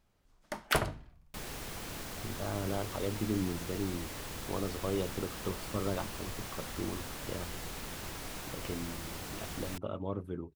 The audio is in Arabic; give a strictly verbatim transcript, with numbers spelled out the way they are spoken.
لا لا الحاجات دي بالنسبة لي وأنا صغير كده كنت بتفرج على حاجات الكرتون وبتاع، لكن الأفلام بقى مارفل